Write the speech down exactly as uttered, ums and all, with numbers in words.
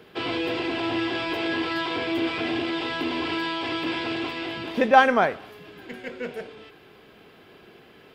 Kid Dynamite.